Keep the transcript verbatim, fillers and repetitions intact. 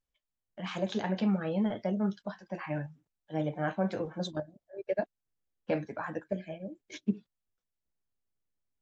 رحلات لاماكن معينه غالبا بتبقى حديقه الحيوان. غالبا عارفه انت واحنا صغيرين قوي كده كانت بتبقى حديقه الحيوان.